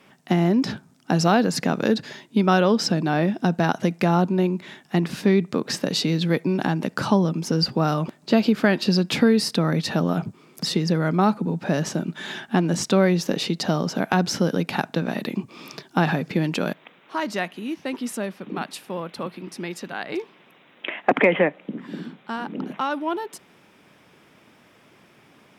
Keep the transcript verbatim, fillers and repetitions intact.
And, as I discovered, you might also know about the gardening and food books that she has written and the columns as well. Jackie French is a true storyteller. She's a remarkable person, and the stories that she tells are absolutely captivating. I hope you enjoy it. Hi, Jackie. Thank you so much for talking to me today. A pleasure. Uh, I wanted